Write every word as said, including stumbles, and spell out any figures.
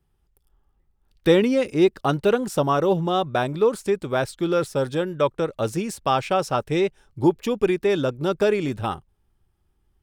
તેણીએ એક અંતરંગ સમારોહમાં બેંગ્લોર સ્થિત વેસ્ક્યુલર સર્જન ડૉ. અઝીઝ પાશા સાથે ગુપચુપ રીતે લગ્ન કરી લીધાં.